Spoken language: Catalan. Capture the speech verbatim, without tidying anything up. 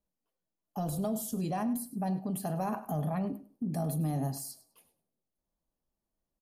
Els nous sobirans van conservar el rang dels medes.